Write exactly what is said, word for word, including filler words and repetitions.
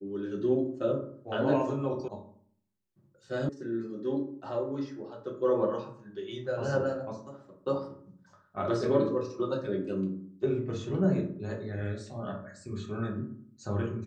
والهدوء فاهم، موضوع عندك في عظيم لو الكورة ط فاهم في الهدوء هوّش وحط الكورة بالراحة في البعيدة، لا، حصل، لا، لأ، حصل. تحفة، تحفة. ع بس ال برضه برشلونة كانت جامدة. البرشلونة ي لا يا اسطى أنا باحس برشلونة دي صواريخ